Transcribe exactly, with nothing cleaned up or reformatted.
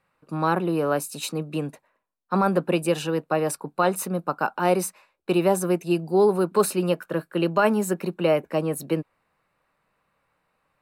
марлю и эластичный бинт. Аманда придерживает повязку пальцами, пока Айрис перевязывает ей голову и после некоторых колебаний закрепляет конец бинта